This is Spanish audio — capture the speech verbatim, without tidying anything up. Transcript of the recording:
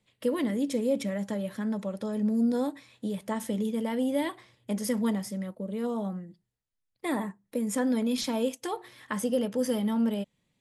que bueno, dicho y hecho, ahora está viajando por todo el mundo y está feliz de la vida. Entonces, bueno, se me ocurrió, mm, nada, pensando en ella esto, así que le puse de nombre